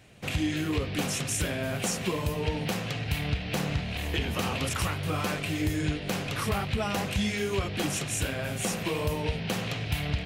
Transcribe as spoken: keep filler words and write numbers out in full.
You would be successful if I was crap like you. Crap like you would be successful.